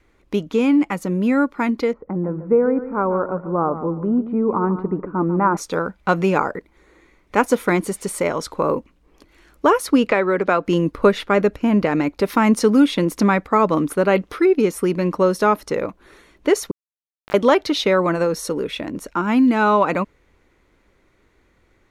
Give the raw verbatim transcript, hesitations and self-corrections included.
Begin as a mere apprentice, and the very power of love will lead you on to become master of the art. That's a Francis de Sales quote. Last week, I wrote about being pushed by the pandemic to find solutions to my problems that I'd previously been closed off to. This week, I'd like to share one of those solutions. I know I don't